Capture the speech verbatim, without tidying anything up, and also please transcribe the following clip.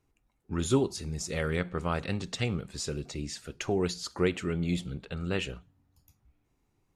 Resorts in this area provide entertainment facilities for tourists' greater amusement and leisure.